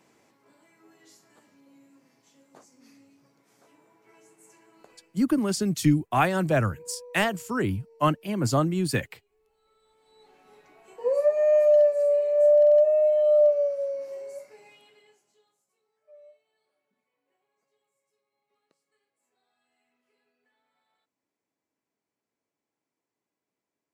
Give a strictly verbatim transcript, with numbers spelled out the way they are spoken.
You can listen to Eye on Veterans ad-free on Amazon Music.